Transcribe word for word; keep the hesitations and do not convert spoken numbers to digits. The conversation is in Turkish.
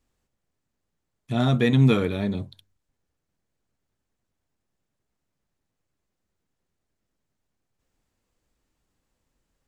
Ha, benim de öyle aynen.